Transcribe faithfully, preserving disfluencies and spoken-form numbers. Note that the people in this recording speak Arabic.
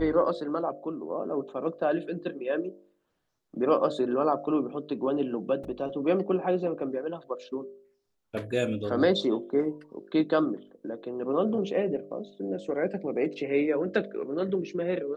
بيرقص الملعب كله. اه لو اتفرجت عليه في انتر ميامي بيرقص الملعب كله، بيحط جوان اللوبات بتاعته، بيعمل كل حاجه زي ما كان بيعملها في برشلونه. طب جامد والله. فماشي اوكي اوكي كمل، لكن رونالدو مش قادر خلاص، سرعتك ما بقتش هي، وانت رونالدو مش ماهر.